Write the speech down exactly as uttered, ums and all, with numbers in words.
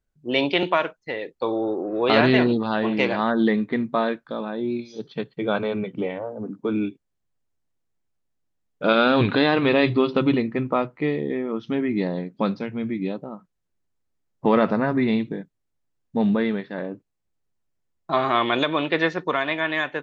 Linkin Park थे तो वो याद है अरे उनके भाई गाने। हाँ, लिंकिन पार्क का भाई अच्छे अच्छे गाने निकले हैं बिल्कुल। अ, उनका यार मेरा एक दोस्त अभी लिंकिन पार्क के उसमें भी गया है, कॉन्सर्ट में भी गया था। हो रहा था ना अभी यहीं पे, मुंबई में शायद। हाँ हाँ, मतलब उनके जैसे पुराने गाने आते